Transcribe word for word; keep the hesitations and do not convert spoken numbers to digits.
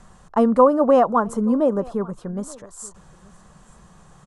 I am going away at once, and you may live here with your mistress.